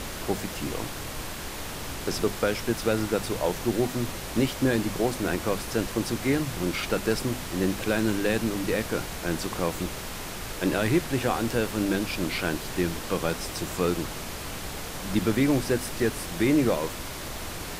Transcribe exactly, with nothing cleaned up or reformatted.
profitieren. Es wird beispielsweise dazu aufgerufen, nicht mehr in die großen Einkaufszentren zu gehen und stattdessen in den kleinen Läden um die Ecke einzukaufen. Ein erheblicher Anteil von Menschen scheint dem bereits zu folgen. Die Bewegung setzt jetzt weniger auf